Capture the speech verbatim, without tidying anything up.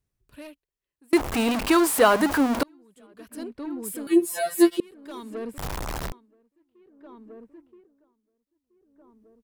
زِ تیل کٮ۪و زیادٕ قۭمتو موٗجوٗب گژھن سٲنۍ ذخیرٕ کم۔